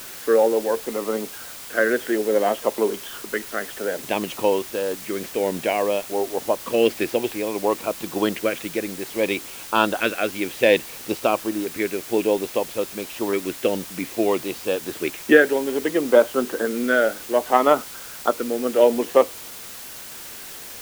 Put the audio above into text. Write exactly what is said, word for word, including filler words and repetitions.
for all their work and everything tirelessly over the last couple of weeks. A big thanks to them. Damage caused uh, during Storm Dara were, were what caused this. Obviously a lot of work had to go into actually getting this ready, and as, as you've said, the staff really appear to have pulled all the stops out to make sure it was done before this uh, this week. Yeah, Don, there's a big investment in uh, Lough Hanna at the moment. Almost